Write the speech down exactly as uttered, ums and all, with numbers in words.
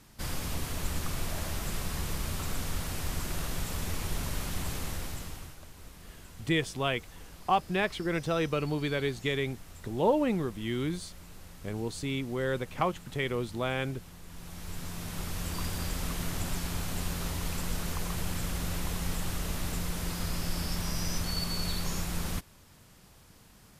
Dislike. Up next, we're going to tell you about a movie that is getting glowing reviews, and we'll see where the couch potatoes land.